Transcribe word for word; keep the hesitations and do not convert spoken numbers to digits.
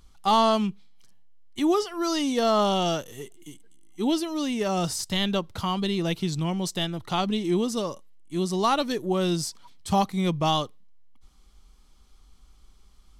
Um, it wasn't really uh, it, it wasn't really uh stand-up comedy like his normal stand-up comedy. It was a it was a lot of it was talking about